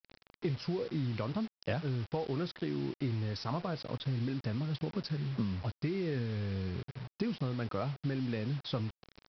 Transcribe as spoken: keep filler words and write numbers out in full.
en tur i London ja. øh, for at underskrive en øh, samarbejdsaftale mellem Danmark og Storbritannien. Mm. Og det, øh, det er jo sådan noget, man gør mellem lande, som